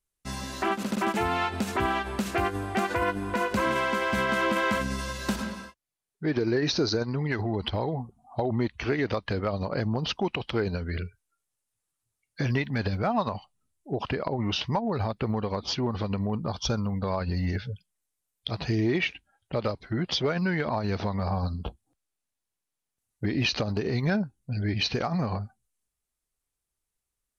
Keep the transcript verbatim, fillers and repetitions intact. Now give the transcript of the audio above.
Wie der letzte Sendung gehört habe, habe ich mitgekriegt, dass der Werner immer einen Scooter trainieren will. Und nicht mehr der Werner, auch der August Maul hat die Moderation von der Mondnacht-Sendung da gegeben. Das heißt, dass ab heute zwei neue angefangen haben. Wie ist dann der eine und wie ist der andere?